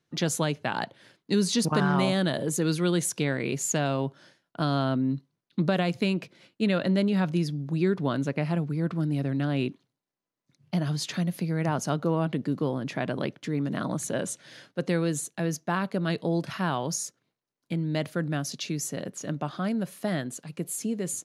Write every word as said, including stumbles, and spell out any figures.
just like that. It was just wow. bananas. It was really scary. So, um, but I think, you know, and then you have these weird ones. Like I had a weird one the other night and I was trying to figure it out. So I'll go on to Google and try to like dream analysis. But there was, I was back in my old house in Medford, Massachusetts, and behind the fence, I could see this